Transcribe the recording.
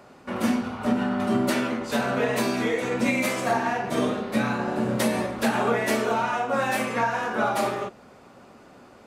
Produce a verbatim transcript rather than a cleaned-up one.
จะเป็นคืนที่แสนงดงามแต่เวลาไม่นานเรา